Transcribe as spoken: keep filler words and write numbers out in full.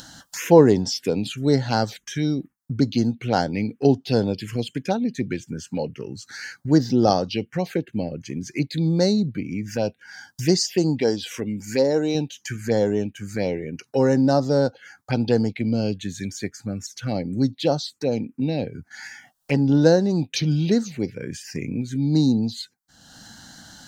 For instance, we have to begin planning alternative hospitality business models with larger profit margins. It may be that this thing goes from variant to variant to variant, or another pandemic emerges in six months' time. We just don't know. And learning to live with those things means